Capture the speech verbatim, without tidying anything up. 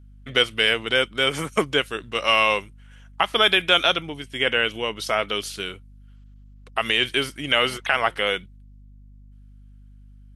Best Man, but that that's different. But um, I feel like they've done other movies together as well besides those two. I mean, it's, it's you know, it's kind of like a